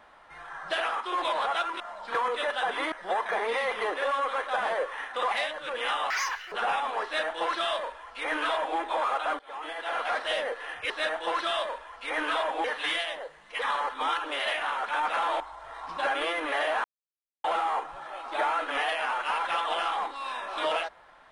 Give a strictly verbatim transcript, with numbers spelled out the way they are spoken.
दरख्तों को खत्म क्योंकि कभी वो कहेंगे कैसे हो सकता है, तो है दुनिया जरा मुझसे पूछो इन लोगों को खत्म क्यों नहीं कर सकते, इसे पूछो इन लोगों इसलिए कि आसमान मेरे आका का हो, जमीन मेरे गुलाम, चांद मेरे आका का गुलाम, सूरज